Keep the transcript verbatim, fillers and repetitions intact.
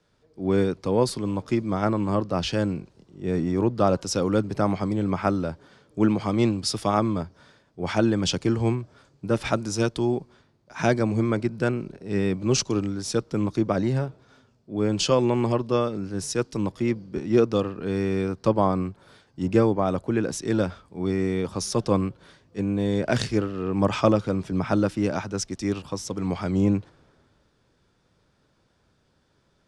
وتواصل النقيب معانا النهارده عشان يرد على التساؤلات بتاع محامين المحله والمحامين بصفه عامه وحل مشاكلهم، ده في حد ذاته حاجه مهمه جدا بنشكر سياده النقيب عليها. وان شاء الله النهارده سياده النقيب يقدر طبعا يجاوب على كل الاسئله، وخاصه ان اخر مرحله كان في المحله فيها احداث كتير خاصه بالمحامين.